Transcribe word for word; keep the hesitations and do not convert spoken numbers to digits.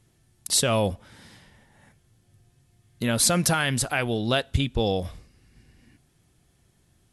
So, you know, sometimes I will let people